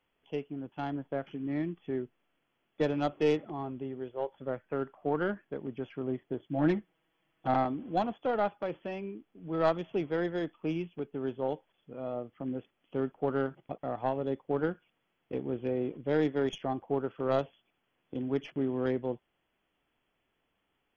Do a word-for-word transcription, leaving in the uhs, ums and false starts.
taking the time this afternoon to get an update on the results of our third quarter that we just released this morning. Um, want to start off by saying we're obviously very, very pleased with the results uh, from this third quarter, our holiday quarter. It was a very, very strong quarter for us in which we were able